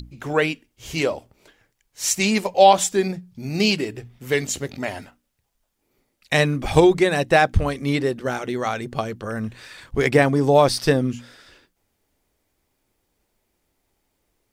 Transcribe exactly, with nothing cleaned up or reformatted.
great heel. Steve Austin needed Vince McMahon. And Hogan at that point needed Rowdy Roddy Piper. And we, again, we lost him